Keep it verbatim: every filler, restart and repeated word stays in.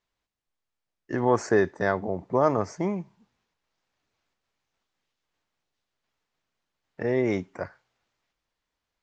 E você tem algum plano assim? Eita.